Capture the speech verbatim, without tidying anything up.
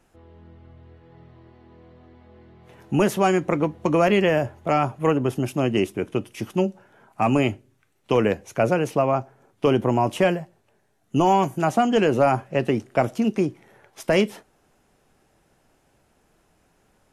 Мы с вами поговорили про вроде бы смешное действие. Кто-то чихнул, а мы то ли сказали слова, то ли промолчали. Но на самом деле за этой картинкой стоит